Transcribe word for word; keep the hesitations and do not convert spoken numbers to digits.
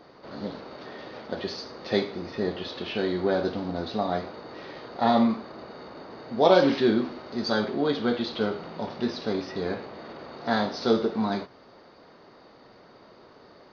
I've just taped these here just to show you where the dominoes lie. Um, what I would do is I would always register off this face here, and so that my